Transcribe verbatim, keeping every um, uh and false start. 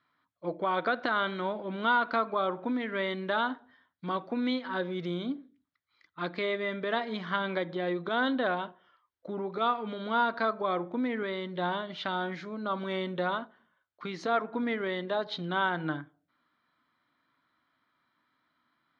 okwakataano omwaka gwa rukumi rwenda makumi abiri akebembera ihanga rya Uganda kuruga omu mwaka gwa rukumi rwenda nshanju na mwenda kuhisa rukumi rwenda kinaana.